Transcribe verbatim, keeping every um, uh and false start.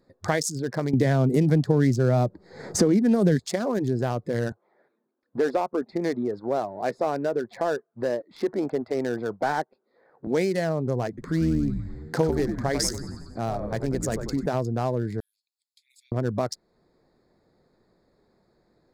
prices are coming down, inventories are up. So even though there's challenges out there, there's opportunity as well. I saw another chart that shipping containers are back way down to like pre-COVID pricing. Uh, I think it's like two thousand dollars or one hundred bucks.